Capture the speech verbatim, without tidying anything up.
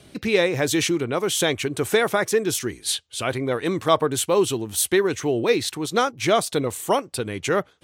E P A has issued another sanction to Fairfax Industries, citing their improper disposal of spiritual waste was not just an affront to nature,